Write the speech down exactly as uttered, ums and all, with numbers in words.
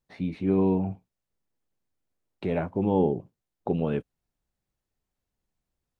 ejercicio que era como, como de